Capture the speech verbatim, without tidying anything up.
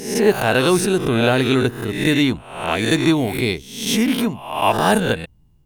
കരകൗശല തൊഴിലാളികളുടെ കൃത്യതയും വൈദഗ്ധ്യവും ഒക്കെ ശരിക്കും അപാരം തന്നെ.